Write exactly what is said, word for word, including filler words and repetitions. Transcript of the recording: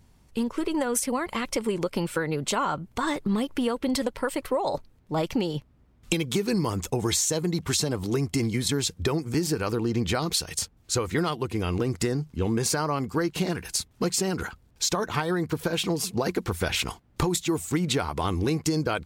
including those who aren't actively looking for a new job, but might be open to the perfect role, like me. In a given month, over seventy percent of LinkedIn users don't visit other leading job sites. So if you're not looking on LinkedIn, you'll miss out on great candidates, like Sandra. Start hiring professionals like a professional. Post your free job on linkedin dot